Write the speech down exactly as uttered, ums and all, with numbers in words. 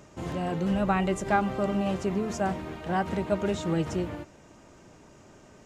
धुणं भांड्याचं काम करून यायचे, दिवसा रात्री कपडे शिवायचे.